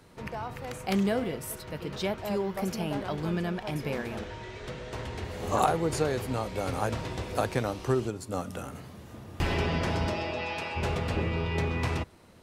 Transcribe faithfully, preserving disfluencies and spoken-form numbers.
and noticed that the jet fuel contained aluminum and barium. I would say it's not done. I, I cannot prove that it's not done.